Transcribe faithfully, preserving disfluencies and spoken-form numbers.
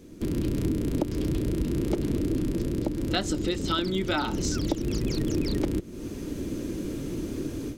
That's the fifth time you've asked.